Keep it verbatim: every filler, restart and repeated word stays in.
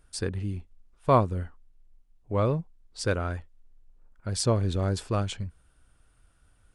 said he. "Father." "Well?" said I. I saw his eyes flashing.